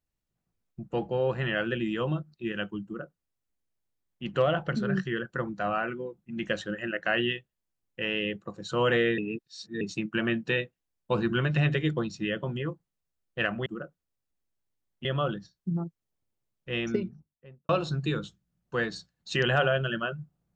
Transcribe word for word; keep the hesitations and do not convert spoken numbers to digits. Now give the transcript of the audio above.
un poco general del idioma y de la cultura. Y todas las personas Mm. que yo les preguntaba algo, indicaciones en la calle, eh, profesores, eh, simplemente, o simplemente gente que coincidía conmigo, eran muy duras y amables, Ajá. Sí. en, en todos los sentidos. Pues si yo les hablaba en alemán,